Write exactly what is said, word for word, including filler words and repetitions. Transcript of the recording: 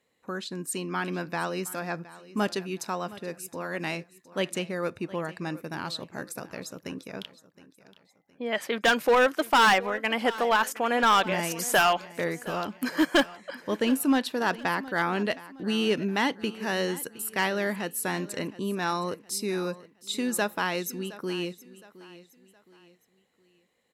portion seen Monument Valley, so I have much of Utah left to explore, and I like to hear what people recommend for the national parks out there, so thank you. Yes, we've done four of the five. We're going to hit the last one in August. Nice. So very cool. Well, thanks so much for that background. We met because Skylar had sent an email to Choose F I's weekly